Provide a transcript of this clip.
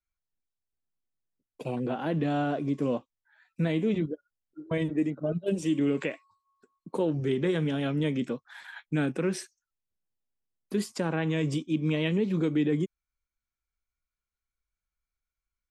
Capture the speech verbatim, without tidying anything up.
kayak nggak ada gitu loh. Nah itu juga main jadi konten sih dulu kayak kok beda ya mie ayamnya gitu. Nah terus terus caranya nyajiin mie ayamnya juga beda gitu.